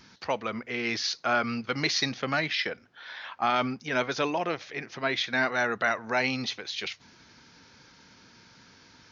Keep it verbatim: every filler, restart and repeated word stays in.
problem is um, the misinformation. Um, you know, there's a lot of information out there about range that's just